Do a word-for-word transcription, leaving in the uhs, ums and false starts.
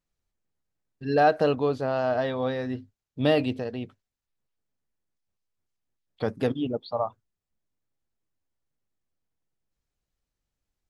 اللي قتل جوزها، ايوه هي دي. ماجي تقريبا. كانت جميله بصراحه.